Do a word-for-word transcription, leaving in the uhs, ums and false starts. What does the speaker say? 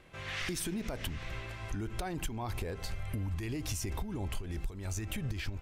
Et ce n'est pas tout. Le time to market, ou délai qui s'écoule entre les premières études d'échantillons,